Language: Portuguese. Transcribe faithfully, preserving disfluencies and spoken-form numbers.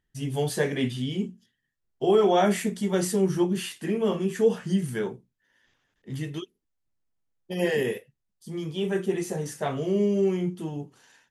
e vão se agredir, ou eu acho que vai ser um jogo extremamente horrível. De du- é, que ninguém vai querer se arriscar muito.